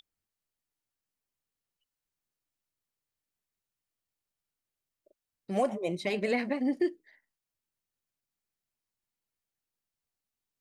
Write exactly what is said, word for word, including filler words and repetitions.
مدمن شاي بلبن.